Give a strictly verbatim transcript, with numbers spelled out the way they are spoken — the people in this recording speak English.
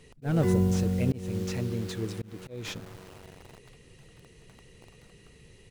None of them said anything tending to his vindication.